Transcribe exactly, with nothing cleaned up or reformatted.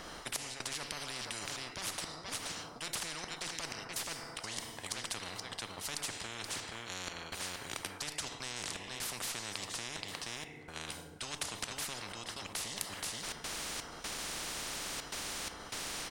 qui nous a déjà parlé de parcours, de Trello et pas de... Oui, exactement, exactement. En fait, tu peux, tu peux euh, détourner les fonctionnalités euh, d'autres plateformes, d'autres outils, outils